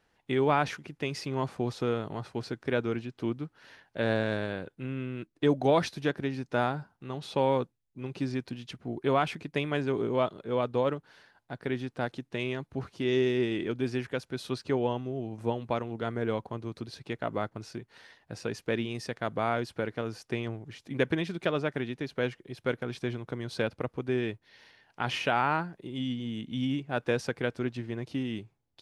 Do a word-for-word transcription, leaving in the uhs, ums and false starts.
Eu acho que tem sim uma força, uma força criadora de tudo. É, hum, eu gosto de acreditar, não só num quesito de tipo, eu acho que tem, mas eu, eu, a- eu adoro acreditar que tenha, porque eu desejo que as pessoas que eu amo vão para um lugar melhor quando tudo isso aqui acabar, quando esse- essa experiência acabar. Eu espero que elas tenham, independente do que elas acreditem, eu espero, espero que elas estejam no caminho certo para poder achar e e ir até essa criatura divina que